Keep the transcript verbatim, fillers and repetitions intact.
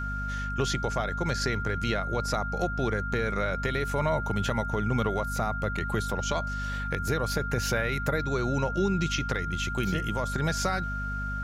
Lo si può fare come sempre via WhatsApp oppure per telefono. Cominciamo col numero WhatsApp, che questo lo so, è zero sette sei tre due uno uno uno uno tre zero, quindi sì. I vostri messaggi.